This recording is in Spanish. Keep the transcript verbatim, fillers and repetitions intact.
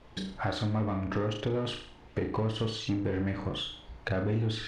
asomaban rostros pecosos y bermejos, cabellos